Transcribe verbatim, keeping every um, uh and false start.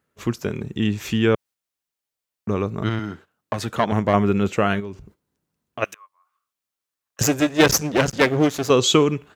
fuldstændig i fire eller sådan noget. Mm. Og så kommer han bare med den der triangle. Og det var bare... Altså, det, jeg, sådan, jeg, jeg kan huske, at jeg sad og så den,